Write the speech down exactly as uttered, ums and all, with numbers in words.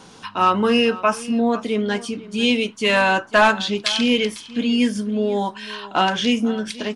Мы посмотрим на тип девять также через призму жизненных стратегий,